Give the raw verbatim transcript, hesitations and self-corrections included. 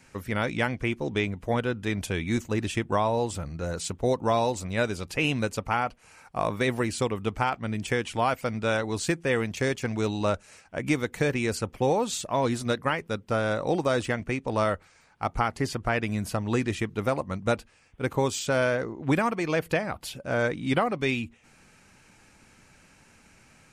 of, you know, young people being appointed into youth leadership roles and uh, support roles. And, you know, there's a team that's a part of every sort of department in church life. And uh, we'll sit there in church and we'll uh, give a courteous applause. Oh, isn't it great that uh, all of those young people are, are participating in some leadership development? But, but of course, uh, we don't want to be left out. Uh, you don't want to be